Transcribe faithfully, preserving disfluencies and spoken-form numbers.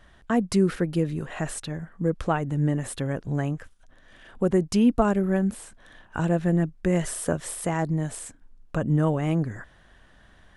"I do forgive you, Hester," replied the minister at length, with a deep utterance out of an abyss of sadness, but no anger.